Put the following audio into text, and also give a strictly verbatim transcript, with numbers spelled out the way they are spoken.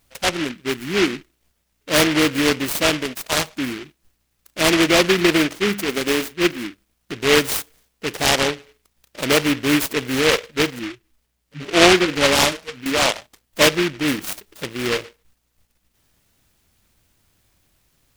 covenant with you and with your descendants after you, and with every living creature that is with you, the birds, the cattle, and every beast of the earth with you, and all that go out of the ark, every beast of the earth.